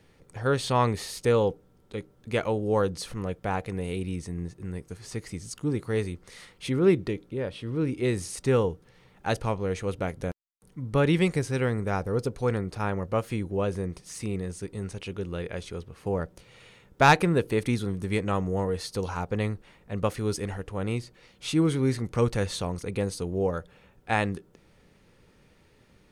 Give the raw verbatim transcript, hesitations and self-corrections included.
her songs still like get awards from like back in the eighties and in like the sixties. It's really crazy. She really did. Yeah, she really is still as popular as she was back then. But even considering that, there was a point in time where Buffy wasn't seen as in such a good light as she was before. Back in the fifties, when the Vietnam War was still happening and Buffy was in her twenties, she was releasing protest songs against the war. And